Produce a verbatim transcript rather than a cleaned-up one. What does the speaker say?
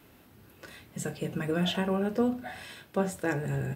Ez a két megvásárolható. Pasztellel